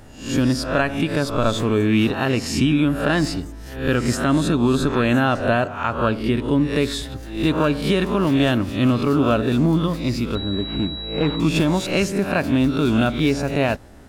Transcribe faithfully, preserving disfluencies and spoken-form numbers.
Opciones prácticas para sobrevivir al exilio en Francia, pero que estamos seguros se pueden adaptar a cualquier contexto de cualquier colombiano en otro lugar del mundo en situación de exilio. Escuchemos este fragmento de una pieza teatral.